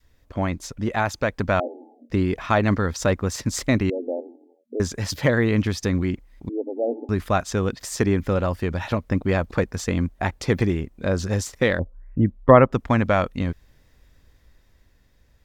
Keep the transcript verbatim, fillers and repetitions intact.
points. The aspect about the high number of cyclists in San Diego is, is very interesting. We, we have a relatively flat city in Philadelphia, but I don't think we have quite the same activity as, as there. You brought up the point about, you know,